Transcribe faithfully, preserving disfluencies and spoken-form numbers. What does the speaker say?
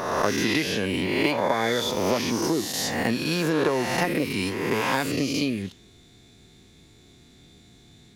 addition requires Russian troops, and even though technically they have continued